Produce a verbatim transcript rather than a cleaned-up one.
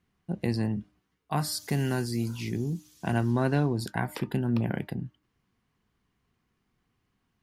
Her father is an Ashkenazi Jew and her mother was African American.